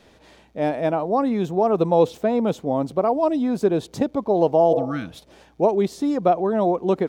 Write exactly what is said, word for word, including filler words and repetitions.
And, and I want to use one of the most famous ones, but I want to use it as typical of all the rest. What we see about, we're going to look at